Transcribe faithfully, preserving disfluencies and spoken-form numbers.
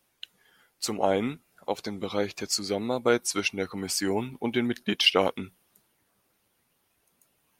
Zum einen auf den Bereich der Zusammenarbeit zwischen der Kommission und den Mitgliedstaaten.